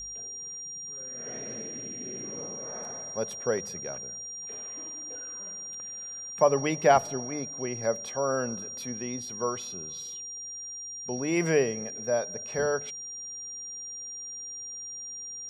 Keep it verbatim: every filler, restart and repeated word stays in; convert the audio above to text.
Let's pray together. Father, week after week we have turned to these verses, believing that the character